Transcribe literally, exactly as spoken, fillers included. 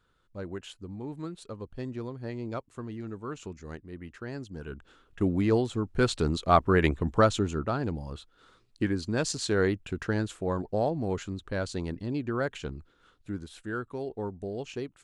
by which the movements of a pendulum hanging up from a universal joint may be transmitted to wheels or pistons operating compressors or dynamos, it is necessary to transform all motions passing in any direction through the spherical or bowl-shaped